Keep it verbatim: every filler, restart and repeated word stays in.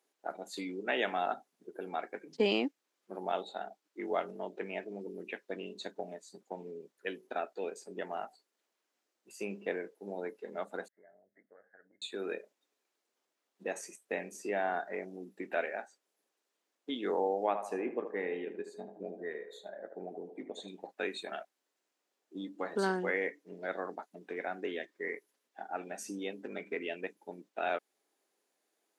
recibí una llamada de telemarketing. Sí. Normal, o sea, igual no tenía como que mucha experiencia con, ese, con el trato de esas llamadas. Y sin querer como de que me ofrecían un tipo de servicio de, de asistencia en multitareas. Y yo accedí porque ellos decían como que, o sea, era como que un tipo sin costo adicional. Y pues claro. Eso fue un error bastante grande, ya que al mes siguiente me querían descontar